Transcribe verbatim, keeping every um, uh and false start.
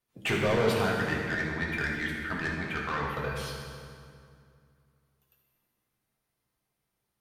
Jerboas hibernate during the winter and use the permanent winter burrow for this.